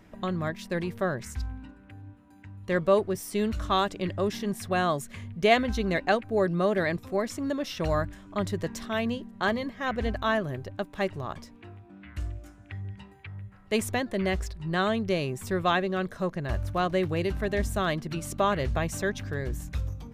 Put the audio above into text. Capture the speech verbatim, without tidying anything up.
on March thirty-first. Their boat was soon caught in ocean swells, damaging their outboard motor and forcing them ashore onto the tiny, uninhabited island of Pikelot. They spent the next nine days surviving on coconuts while they waited for their sign to be spotted by search crews.